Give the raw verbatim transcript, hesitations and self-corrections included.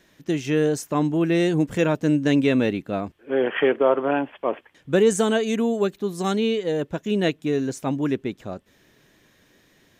ji Stenbolê hûn pxêr hatin dengê Amerîka. Xêrdar ben, spas. Berêzana îro wek tu zanî peqînek li Stenbolê pêk hat.